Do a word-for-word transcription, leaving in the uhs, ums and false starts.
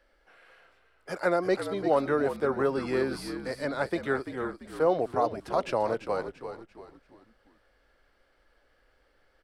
And, and it makes me wonder if there really is, and I think your your film will probably touch on it, but